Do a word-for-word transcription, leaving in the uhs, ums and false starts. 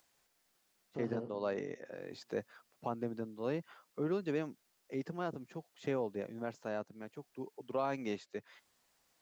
Hı Şeyden hı. dolayı e, işte pandemiden dolayı. Öyle olunca benim eğitim hayatım çok şey oldu ya, üniversite hayatım ya çok du- durağan geçti.